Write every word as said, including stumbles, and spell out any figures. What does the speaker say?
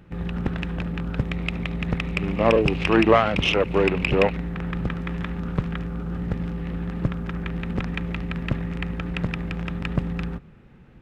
Not over three lines separate them, Joe.